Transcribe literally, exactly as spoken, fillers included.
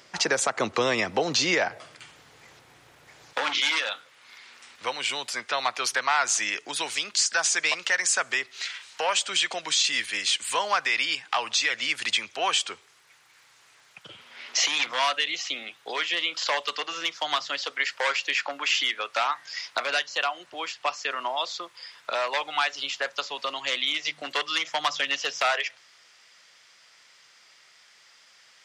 parte dessa campanha. Bom dia. Bom dia. Vamos juntos então, Matheus De Masi. Os ouvintes da C B N querem saber, postos de combustíveis vão aderir ao dia livre de imposto? Sim, vão aderir sim. Hoje a gente solta todas as informações sobre os postos de combustível, tá? Na verdade será um posto parceiro nosso. Uh, logo mais a gente deve estar soltando um release com todas as informações necessárias